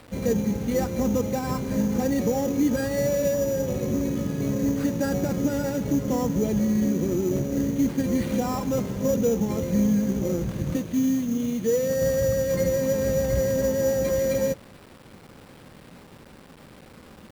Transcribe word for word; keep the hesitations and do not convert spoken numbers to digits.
Pierre Cantoca, prenez bon hiver. C'est un tapin tout en voilure, qui fait du charme aux devantures, c'est une idée.